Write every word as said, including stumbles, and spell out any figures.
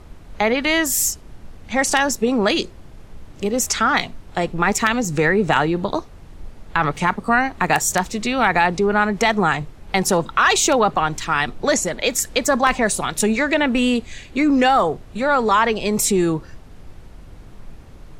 And it is hairstylist being late. It is time. Like, my time is very valuable. I'm a Capricorn. I got stuff to do. I got to do it on a deadline. And so if I show up on time, listen, it's it's a black hair salon. So you're going to be, you know, you're allotting into